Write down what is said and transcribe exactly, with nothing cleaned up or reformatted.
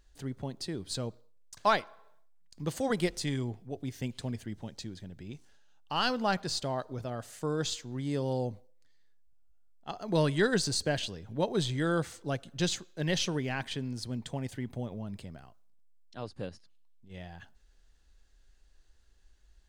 three point two. So, all right, before we get to what we think twenty-three point two is going to be, I would like to start with our first real, uh, well, yours especially. What was your, like, just initial reactions when twenty-three point one came out? I was pissed. Yeah.